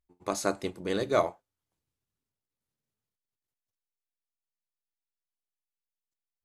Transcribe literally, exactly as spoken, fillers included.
um passatempo bem legal.